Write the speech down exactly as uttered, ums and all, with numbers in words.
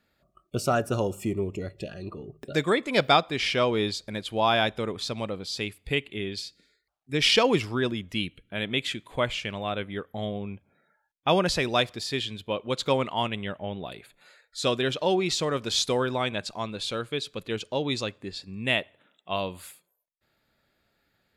Besides the whole funeral director angle. The great thing about this show is, and it's why I thought it was somewhat of a safe pick, is this show is really deep, and it makes you question a lot of your own, I want to say life decisions, but what's going on in your own life. So there's always sort of the storyline that's on the surface, but there's always like this net of